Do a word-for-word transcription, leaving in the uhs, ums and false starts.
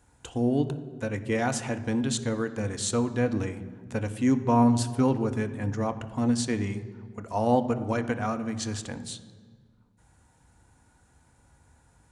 told that a gas had been discovered that is so deadly that a few bombs filled with it and dropped upon a city would all but wipe it out of existence.